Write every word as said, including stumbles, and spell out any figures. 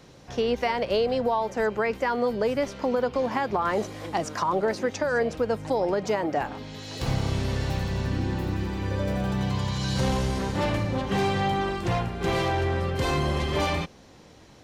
Keith and Amy Walter break down the latest political headlines as Congress returns with a full agenda.